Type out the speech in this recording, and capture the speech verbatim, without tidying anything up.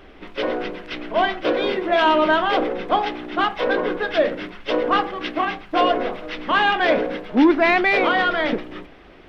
Going easy, Alabama. Don't stop, Mississippi. Possum Point, Georgia. Miami. Who's Amy? Miami.